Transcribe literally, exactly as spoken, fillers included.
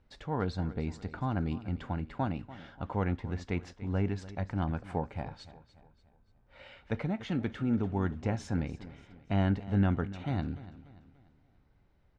tourism-based economy in twenty twenty, according to the state's latest economic forecast. The connection between the word decimate and the number ten